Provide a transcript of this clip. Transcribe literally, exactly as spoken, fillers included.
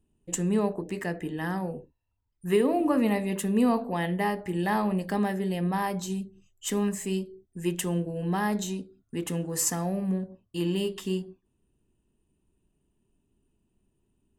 Tumiwa kupika pilau. Viungo vinavyotumiwa kuandaa pilau ni kama vile maji, chumvi, vitunguu maji, vitunguu saumu, iliki.